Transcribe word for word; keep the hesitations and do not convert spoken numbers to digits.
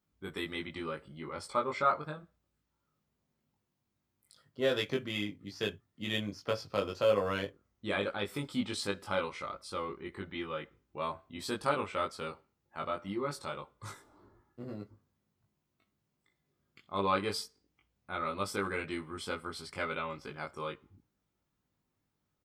that they maybe do like a U S title shot with him. Yeah, they could be. You said you didn't specify the title, right? Yeah, I, I think he just said title shot, so it could be like, well, you said title shot, so how about the U S title? mm-hmm. Although I guess, I don't know, unless they were going to do Rusev versus Kevin Owens, they'd have to like